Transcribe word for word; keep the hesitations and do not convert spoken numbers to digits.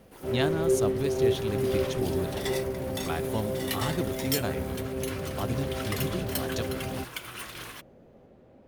ഞാൻ ആ സബ്വേ സ്റ്റേഷനിലേക്ക് തിരിച്ചു പോകുമായിരുന്നു. പ്ലാറ്റ്ഫോം ആകെ വൃത്തികേടായിരുന്നു. അതിന് എന്തൊരു നാറ്റം!